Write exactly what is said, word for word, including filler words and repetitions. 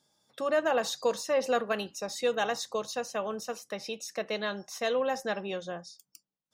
L'estructura de l'escorça és l'organització de l'escorça segons els teixits que tenen cèl·lules nervioses.